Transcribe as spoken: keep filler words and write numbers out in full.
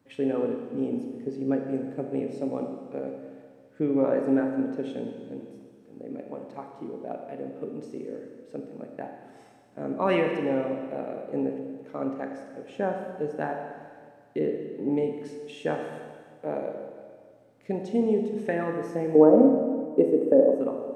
actually know what it means, because you might be in the company of someone uh, who uh, is a mathematician, and, and they might want to talk to you about idempotency or something like that. Um, all you have to know uh, in the context of Chef is that it makes Chef uh, continue to fail the same way if it fails at all.